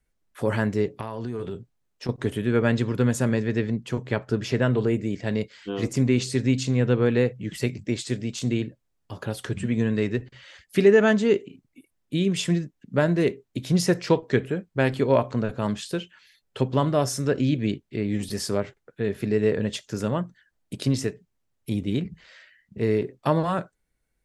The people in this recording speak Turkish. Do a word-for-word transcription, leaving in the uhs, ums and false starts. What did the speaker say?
Forehand'i ağlıyordu. Çok kötüydü ve bence burada mesela Medvedev'in çok yaptığı bir şeyden dolayı değil. Hani evet. ritim değiştirdiği için ya da böyle yükseklik değiştirdiği için değil. Alcaraz kötü bir günündeydi. Filede bence iyiyim. Şimdi ben de ikinci set çok kötü. Belki o aklında kalmıştır. Toplamda aslında iyi bir e, yüzdesi var e, filede öne çıktığı zaman. İkinci set iyi değil. E, ama